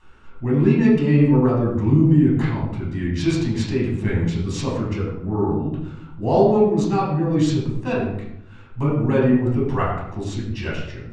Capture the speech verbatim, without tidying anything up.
When Lena gave a rather gloomy account of the existing state of things in the suffragette world, Waldman was not merely sympathetic, but ready with a practical suggestion.